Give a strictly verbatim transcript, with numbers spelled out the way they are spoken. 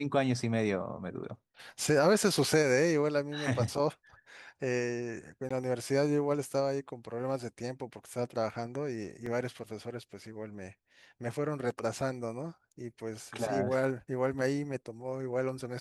Cinco años y medio me duró. Sí, a veces sucede, ¿eh? Igual a mí me pasó. Eh, en la universidad yo igual estaba ahí con problemas de tiempo porque estaba trabajando y, y varios profesores pues igual me, me fueron retrasando, ¿no? Y pues sí, Claro. igual, igual me ahí me tomó igual un semestre